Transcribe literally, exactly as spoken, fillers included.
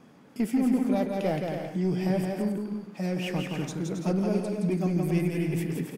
If you want to crack cat, you have to have shortcuts, because otherwise it becomes very very difficult.